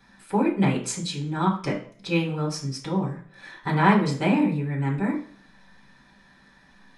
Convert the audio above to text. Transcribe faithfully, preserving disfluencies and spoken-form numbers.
Fortnight since you knocked at Jane Wilson's door, and I was there, you remember?"